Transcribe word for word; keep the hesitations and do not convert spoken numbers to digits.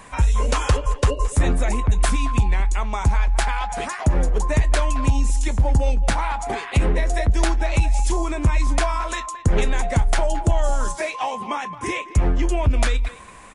Since I hit the T V now, I'm a hot topic. But that don't mean Skipper won't pop it. Ain't that that dude with the H two and a nice wallet? And I got four words, stay off my dick. You wanna make